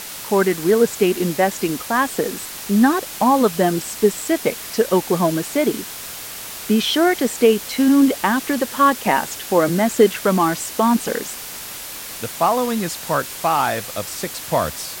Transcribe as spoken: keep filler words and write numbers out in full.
recorded real estate investing classes, not all of them specific to Oklahoma City. Be sure to stay tuned after the podcast for a message from our sponsors. The following is part five of six parts